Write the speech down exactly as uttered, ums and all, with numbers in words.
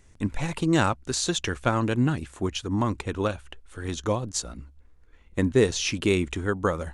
In packing up, the sister found a knife which the monk had left for his godson, and this she gave to her brother.